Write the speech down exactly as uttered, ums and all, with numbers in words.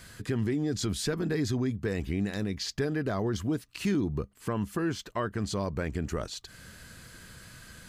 The convenience of seven days a week banking and extended hours with Cube from First Arkansas Bank and Trust.